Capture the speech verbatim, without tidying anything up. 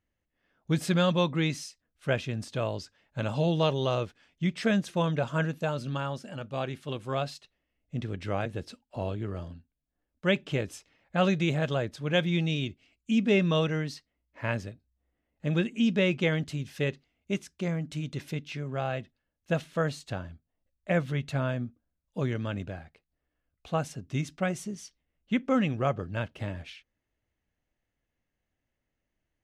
With some elbow grease, fresh installs, and a whole lot of love, you transformed one hundred thousand miles and a body full of rust into a drive that's all your own. Brake kits, L E D headlights, whatever you need, eBay Motors has it. And with eBay Guaranteed Fit, it's guaranteed to fit your ride the first time, every time, or your money back. Plus, at these prices, you're burning rubber, not cash.